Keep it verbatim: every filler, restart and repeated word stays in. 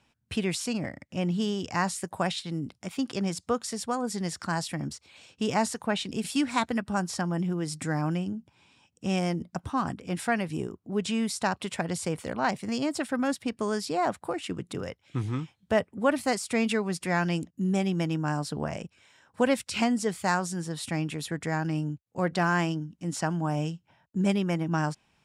Peter Singer, and he asked the question, I think in his books as well as in his classrooms, he asked the question, if you happen upon someone who is drowning in a pond in front of you, would you stop to try to save their life? And the answer for most people is, yeah, of course you would do it. Mm-hmm. But what if that stranger was drowning many, many miles away? What if tens of thousands of strangers were drowning or dying in some way many, many miles?